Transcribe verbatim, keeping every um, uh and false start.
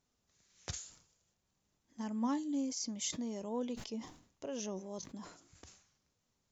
нормальные смешные ролики про животных